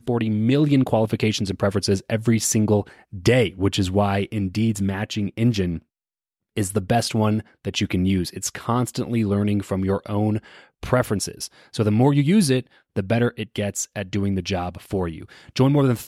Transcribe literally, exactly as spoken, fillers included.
forty million qualifications and preferences every single day, which is why Indeed's matching engine is the best one that you can use. It's constantly learning from your own preferences. So the more you use it, the better it gets at doing the job for you. Join more than